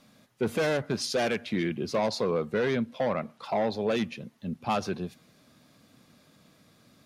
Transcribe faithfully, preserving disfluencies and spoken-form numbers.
The therapist's attitude is also a very important causal agent in positive